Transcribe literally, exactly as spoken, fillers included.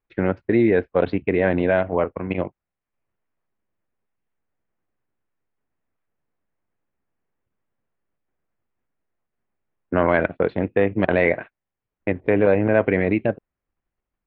que unos trivias, por si quería venir a jugar conmigo. No, bueno, pues gente me alegra. Gente, lo dejen de la primerita.